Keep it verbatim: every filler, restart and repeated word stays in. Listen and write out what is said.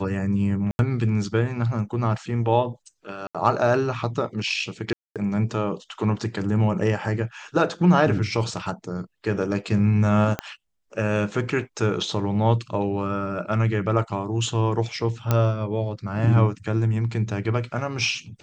يعني مهم بالنسبة لي إن احنا نكون عارفين بعض، آه على الأقل، حتى مش فكرة إن أنت تكونوا بتتكلموا ولا أي حاجة، لا تكون عارف مم. الشخص حتى كده. لكن آه فكرة الصالونات، أو آه أنا جايبة لك عروسة روح شوفها واقعد معاها مم. واتكلم يمكن تعجبك، أنا مش